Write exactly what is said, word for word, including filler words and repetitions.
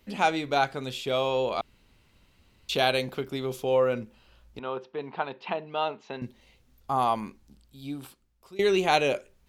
to have you back on the show, uh, chatting quickly before, and you know it's been kind of ten months, and um, you've clearly had a